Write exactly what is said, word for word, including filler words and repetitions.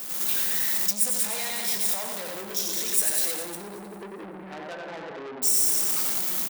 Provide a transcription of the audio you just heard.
Diese feierliche Form der römischen Kriegserklärung wuchs bis in die Kaiserzeit Roms.